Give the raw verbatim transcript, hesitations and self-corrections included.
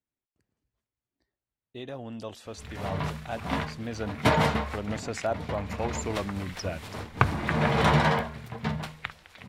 Era un dels festivals àtics més antics, però no se sap quan fou solemnitzat.